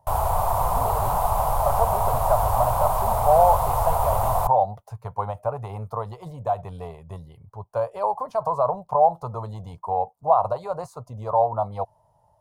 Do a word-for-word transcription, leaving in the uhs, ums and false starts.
A un certo punto ho iniziato a smanetttarci un po' e sai che hai dei prompt che puoi mettere dentro e gli, e gli dai delle, degli input. E ho cominciato a usare un prompt dove gli dico: guarda, io adesso ti dirò una mia